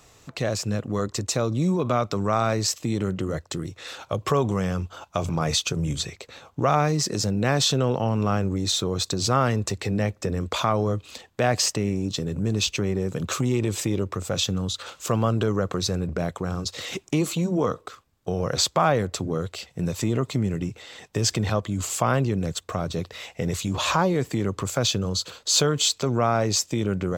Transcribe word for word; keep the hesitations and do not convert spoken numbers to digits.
Podcast Network to tell you about the Rise Theater Directory, a program of Maestro Music. Rise is a national online resource designed to connect and empower backstage and administrative and creative theater professionals from underrepresented backgrounds. If you work or aspire to work in the theater community, this can help you find your next project. And if you hire theater professionals, search the Rise Theater Directory.